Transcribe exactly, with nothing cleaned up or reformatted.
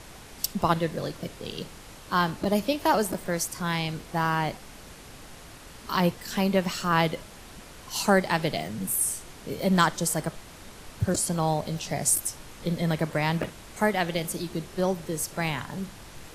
bonded really quickly. Um, but I think that was the first time that I kind of had hard evidence, and not just like a personal interest in, in like a brand, but hard evidence that you could build this brand